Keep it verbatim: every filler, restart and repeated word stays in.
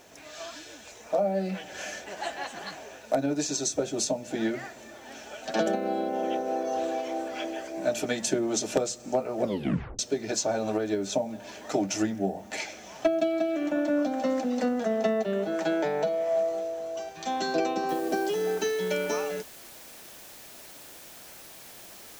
Hi. I know this is a special song for you. And for me too. It was the first one, one of the big hits I had on the radio, a song called Dream Walk.